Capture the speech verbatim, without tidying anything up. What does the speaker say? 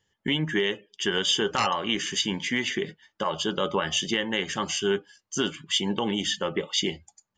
晕厥指的是大脑意识性缺血导致的短时间内丧失自主行动意识的表现。